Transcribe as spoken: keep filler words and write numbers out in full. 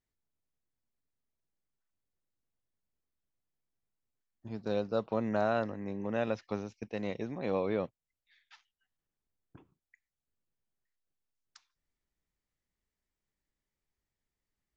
Quitar el tapón, nada, no, ninguna de las cosas que tenía. Es muy obvio.